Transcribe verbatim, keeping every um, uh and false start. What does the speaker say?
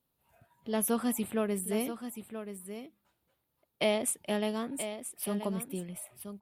Las hojas y flores de, las hojas y flores de S. elegans son comestibles. Son